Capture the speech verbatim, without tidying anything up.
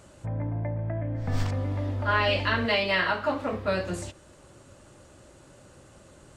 Hi, I'm Naina. I've come from Perth, Australia.